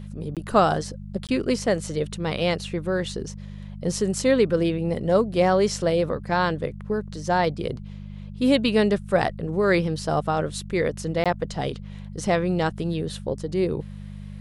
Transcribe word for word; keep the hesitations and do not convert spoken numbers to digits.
me because, acutely sensitive to my aunt's reverses, and sincerely believing that no galley slave or convict worked as I did, he had begun to fret and worry himself out of spirits and appetite as having nothing useful to do.